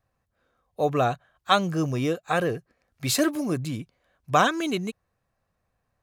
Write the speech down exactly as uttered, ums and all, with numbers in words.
अब्ला आं गोमोयो आरो बिसोर बुङो दि बा मिनिटनि